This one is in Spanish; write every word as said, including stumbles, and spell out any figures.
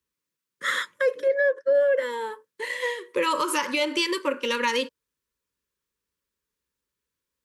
¡Ay, qué locura! Pero, o sea, yo entiendo por qué lo habrá dicho.